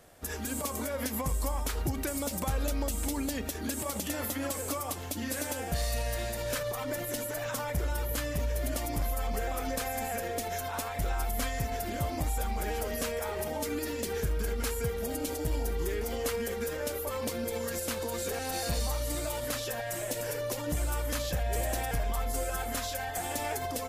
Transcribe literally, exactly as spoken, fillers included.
Li pas vrai vivre encore, ou t'es mettre bail les modes pour lui, li pas bien vie encore, yeah. Pas métisé avec la vie, yo mon frère me métisé avec la vie, yo mon c'est moi jodi ka pour lui, demain c'est pour vous, yeah yeah. Des fois mon mourir sous conseil, manque la vie chère, connais la vie chère, manque la vie chère.